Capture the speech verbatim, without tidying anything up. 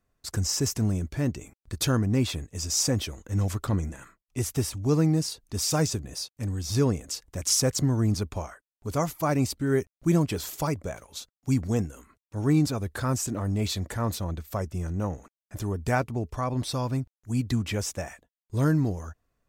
is consistently impending, determination is essential in overcoming them. It's this willingness, decisiveness, and resilience that sets Marines apart. With our fighting spirit, we don't just fight battles, we win them. Marines are the constant our nation counts on to fight the unknown. And through adaptable problem solving, we do just that. Learn more